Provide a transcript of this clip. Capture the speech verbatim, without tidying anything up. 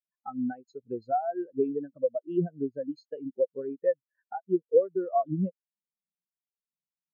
ang Knights of Rizal, gayon din ang Kababaihang Rizalista Incorporated, at yung Order of Unit